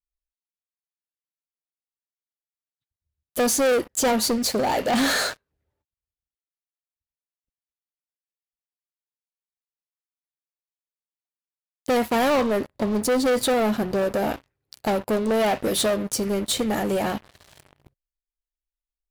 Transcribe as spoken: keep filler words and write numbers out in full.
都是教训出来的。对，反正我们我们就是做了很多的呃攻略啊，比如说我们今天去哪里啊，